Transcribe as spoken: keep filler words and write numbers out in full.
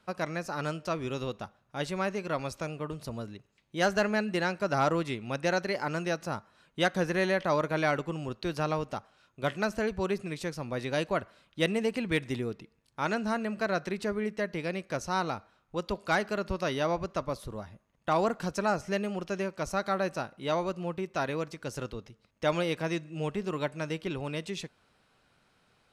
करण्यास आनंदचा विरोध होता अशी माहिती ग्रामस्थांकडून समजली। याच दरम्यान दिनांक दहा रोजी मध्यरात्री आनंद याचा या खजरेल्या टावरखाली अडकून मृत्यू झाला होता। घटनास्थळी पोलीस निरीक्षक संभाजी गायकवाड यांनी देखील भेट दिली होती। आनंद हा नेमका रात्रीच्या वेळी त्या ठिकाणी कसा आला व तो काय करत होता याबाबत तपास सुरू आहे। टावर खचला असल्याने मृतदेह कसा काढायचा याबाबत मोठी तारेवरची कसरत होती, त्यामुळे एखादी मोठी दुर्घटना देखील होण्याची शक्यता